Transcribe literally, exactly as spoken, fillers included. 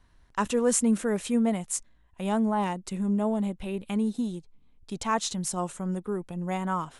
After listening for a few minutes, a young lad, to whom no one had paid any heed, detached himself from the group and ran off.